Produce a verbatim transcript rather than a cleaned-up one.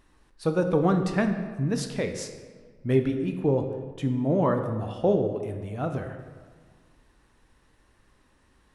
so that the one-tenth in this case may be equal to more than the whole in the other.